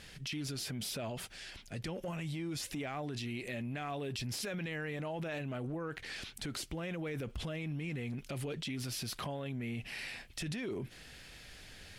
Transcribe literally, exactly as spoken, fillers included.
Jesus himself. I don't want to use theology and knowledge and seminary and all that in my work to explain away the plain meaning of what Jesus is calling me to do.